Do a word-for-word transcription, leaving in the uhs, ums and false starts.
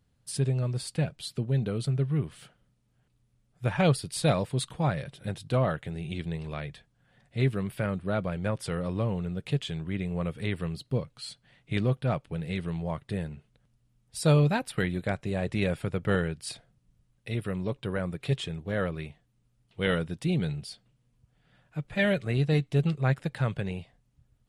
sitting on the steps, the windows, and the roof. The house itself was quiet and dark in the evening light. Avram found Rabbi Meltzer alone in the kitchen reading one of Avram's books. He looked up when Avram walked in. "So that's where you got the idea for the birds." Avram looked around the kitchen warily. "Where are the demons?" "Apparently they didn't like the company."